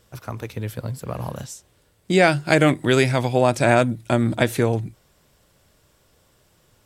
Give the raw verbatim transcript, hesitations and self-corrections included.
I have complicated feelings about all this. Yeah, I don't really have a whole lot to add. Um, I feel